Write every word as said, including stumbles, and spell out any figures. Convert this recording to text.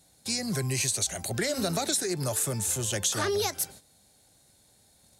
gehen. Wenn nicht, ist das kein Problem. Dann wartest du eben noch fünf, sechs Jahre. Komm jetzt!